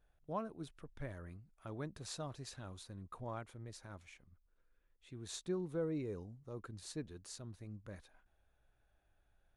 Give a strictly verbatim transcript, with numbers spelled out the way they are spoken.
While it was preparing, I went to Satis house and inquired for Miss Havisham. She was still very ill, though considered something better.